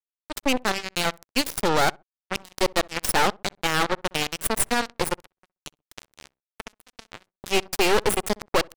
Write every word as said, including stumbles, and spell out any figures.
between how your nails used to look when you did them yourself and now with the mani system is a you too is it's a quick